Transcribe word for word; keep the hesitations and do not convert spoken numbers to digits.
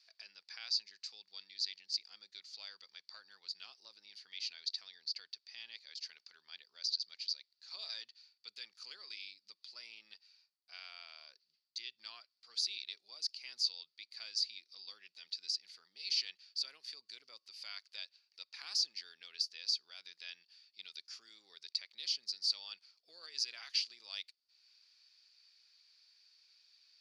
and the passenger told one news agency, "I'm a good flyer, but my partner was not loving the information I was telling her and started to panic. I was trying to put her mind at rest as much as I could, but then clearly the plane uh, did not proceed. It was canceled because he alerted them to this information. So I don't feel good about the fact that the passenger noticed this rather than, you know, the crew or the technicians and so on. Or is it actually like